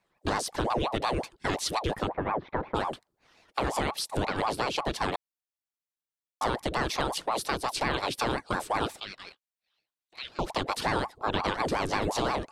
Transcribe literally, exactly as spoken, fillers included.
Das Problem bedankt als Videokonferenzstandort. Er selbst wurde als solche Beteiligung sagte Deutschlands größter Sozialrechtler auf Wolf. Auf dem Betrag wurde er Anteil sein zu haben.